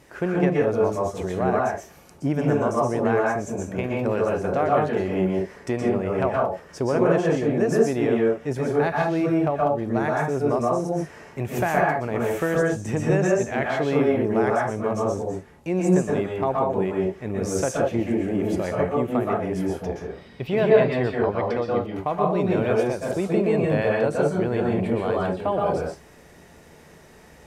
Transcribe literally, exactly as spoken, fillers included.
couldn't get those muscles to relax. Even the muscle relaxants and the painkillers that the doctors gave me didn't really help. So what I'm going to show you in this video is what actually helped relax those muscles. In fact, when I first did this, it actually relaxed my muscles instantly, palpably, and was such a huge relief, so I hope you find it useful too. If you have anterior pelvic tilt, you've probably noticed that sleeping in bed doesn't really neutralize your pelvis.